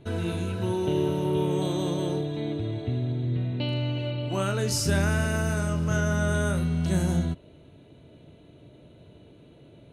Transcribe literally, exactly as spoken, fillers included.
وليس